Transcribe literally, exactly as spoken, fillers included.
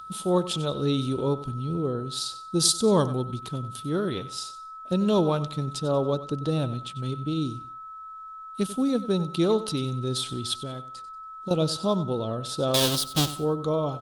Fortunately, you open yours, the storm will become furious, and no one can tell what the damage may be. If we have been guilty in this respect, let us humble ourselves before God.